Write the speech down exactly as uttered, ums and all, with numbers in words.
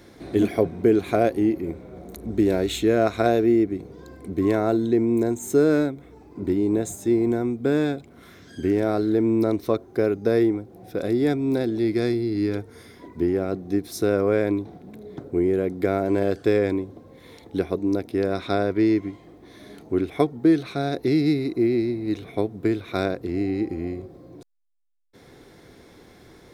الحب الحقيقي بيعيش يا حبيبي، بيعلمنا نسامح، بينسينا امبارح، بيعلمنا نفكر دايما في ايامنا اللي جاية، بيعدي بثواني ويرجعنا تاني لحضنك يا حبيبي. والحب الحقيقي، الحب الحقيقي